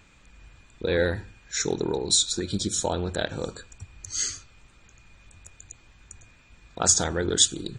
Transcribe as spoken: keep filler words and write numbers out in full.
layer, shoulder rolls, so you can keep flying with that hook. Last time, regular speed.